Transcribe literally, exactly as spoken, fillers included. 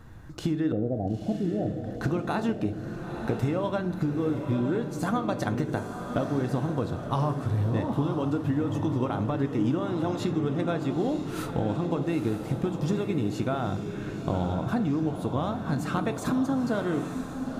키를 너네가 많이 찾으면 그걸 까줄게. 그러니까 되어간 그걸 그 상환받지 않겠다라고 해서 한 거죠. 아 그래요? 네, 돈을 먼저 빌려주고 그걸 안 받을게 이런 형식으로 해가지고 어, 한 건데 이게 대표 구체적인 예시가 어, 한 유흥업소가 한 사백삼 상자를